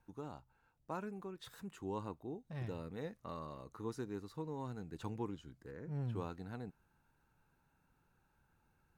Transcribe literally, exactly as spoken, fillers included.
가 빠른 걸 참 좋아하고 네. 그다음에 어, 그것에 대해서 선호하는데 정보를 줄 때 음. 좋아하긴 하는